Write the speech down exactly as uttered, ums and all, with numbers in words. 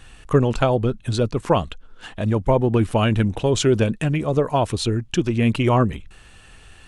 Colonel Talbot is at the front, and you'll probably find him closer than any other officer to the Yankee Army.